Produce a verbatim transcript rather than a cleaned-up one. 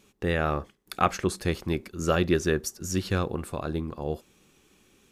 der Abschlusstechnik sei dir selbst sicher und vor allen Dingen auch